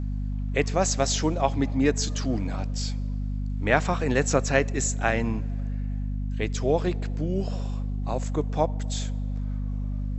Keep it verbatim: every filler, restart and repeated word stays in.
Etwas, was schon auch mit mir zu tun hat. Mehrfach in letzter Zeit ist ein Rhetorikbuch aufgepoppt